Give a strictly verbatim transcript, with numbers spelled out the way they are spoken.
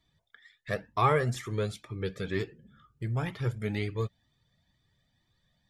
Had our instruments permitted it, we might have been able